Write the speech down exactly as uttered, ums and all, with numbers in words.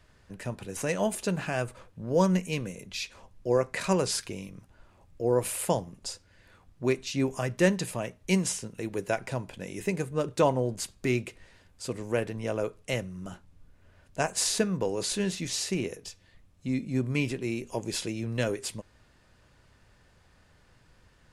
companies, they often have one image or a color scheme or a font which you identify instantly with that company. You think of McDonald's big sort of red and yellow M. That symbol, as soon as you see it, you, you immediately, obviously, you know it's